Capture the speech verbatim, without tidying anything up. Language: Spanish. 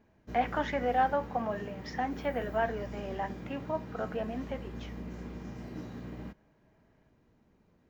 Es considerado como el ensanche del barrio de El Antiguo propiamente dicho.